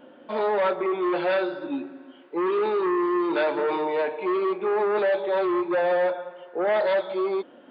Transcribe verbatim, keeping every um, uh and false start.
وبالهزل إنهم يكيدون كيدا وأكيد